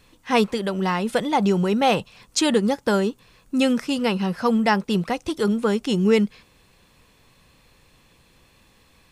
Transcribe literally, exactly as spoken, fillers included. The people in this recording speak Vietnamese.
hay tự động lái vẫn là điều mới mẻ, chưa được nhắc tới. Nhưng khi ngành hàng không đang tìm cách thích ứng với kỷ nguyên,